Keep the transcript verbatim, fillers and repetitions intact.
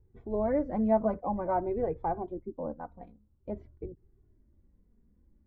floors, and you have like, oh my god, maybe like five hundred people in that plane. It's